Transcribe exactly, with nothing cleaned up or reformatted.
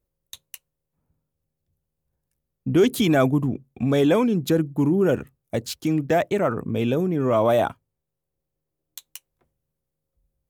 Doki na gudu mai launin jar gururar a cikin da'irar mai launin rawaya.